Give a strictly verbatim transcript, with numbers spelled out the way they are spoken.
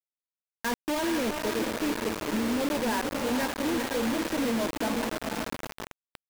Actualmente describe el mismo lugar en la cruz de mucho menor tamaño.